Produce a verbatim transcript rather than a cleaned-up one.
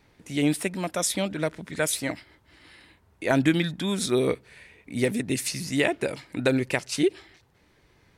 Il y a une segmentation de la population. Et en deux mille douze, euh, il y avait des fusillades dans le quartier.